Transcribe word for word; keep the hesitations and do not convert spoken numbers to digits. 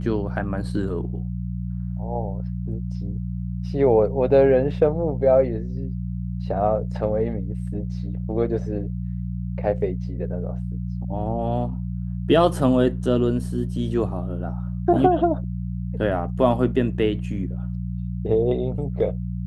就还蛮适合我。哦，司机，其实我我的人生目标也是想要成为一名司机，不过就是开飞机的那种司机。哦，不要成为泽伦斯基就好了啦，因为对啊，不然会变悲剧啊。谐音梗。